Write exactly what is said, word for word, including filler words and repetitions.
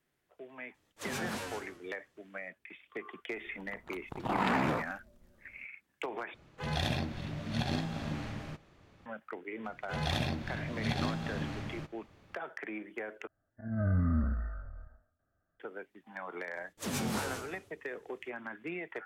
Πούμε και δεν πολύ βλέπουμε τις θετικές συνέπειες στην κοινωνία. Το βασικό με προβλήματα καθημερινότητας του τύπου τα ακρίβεια, το mm. της νεολαίας. Αλλά βλέπετε ότι αναδύεται